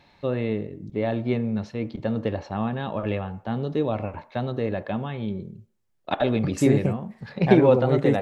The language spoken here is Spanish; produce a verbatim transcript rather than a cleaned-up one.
de, de alguien, no sé, quitándote la sábana o levantándote o arrastrándote de la cama y algo Sí, invisible, ¿no? Y algo como botándote este la